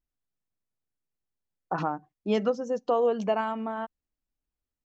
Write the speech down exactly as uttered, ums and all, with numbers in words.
Ajá. Y entonces es todo el drama.